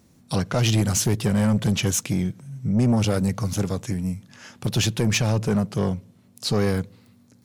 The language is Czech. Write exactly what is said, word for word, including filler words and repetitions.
ale každý na světě, nejenom ten český, mimořádně konzervativní, protože to jim šáháte na to, co je